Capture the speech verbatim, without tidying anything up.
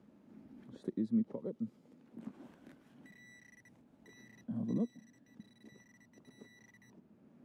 I'll stick these in my pocket and have a look.